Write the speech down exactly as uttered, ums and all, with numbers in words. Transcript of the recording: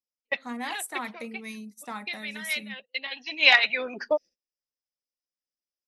हाँ ना, स्टार्टिंग क्योंकि में ही उसके स्टार्टर बिना जैसे। एनर एनर्जी नहीं आएगी उनको।